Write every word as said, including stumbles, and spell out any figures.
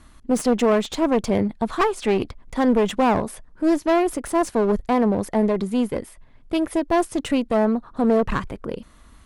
Mister George Cheverton of High Street, Tunbridge Wells, who is very successful with animals and their diseases, thinks it best to treat them homeopathically.